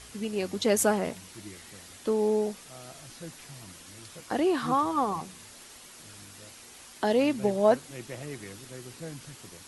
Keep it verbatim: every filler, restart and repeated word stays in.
भी नहीं है, कुछ ऐसा है। Video camera. तो Uh, are so charming. They were such अरे beautiful हाँ, people. And, uh, अरे they, बहुत they, they behaviour, they were so impeccable.